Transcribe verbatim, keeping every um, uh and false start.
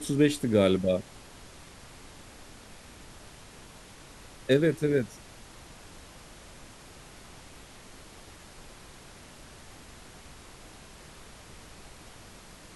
otuz beşti galiba. Evet, evet.